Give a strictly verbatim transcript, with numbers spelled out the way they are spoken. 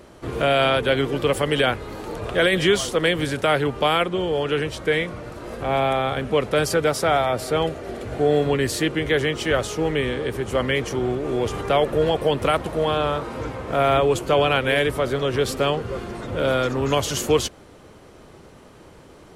uh, de agricultura familiar. E além disso, também visitar Rio Pardo, onde a gente tem a importância dessa ação com o município em que a gente assume efetivamente o, o hospital com um contrato com a, a, o Hospital Ananelli, fazendo a gestão uh, no nosso esforço.